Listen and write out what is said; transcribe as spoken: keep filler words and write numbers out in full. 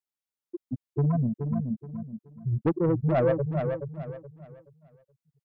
Доброго дня, я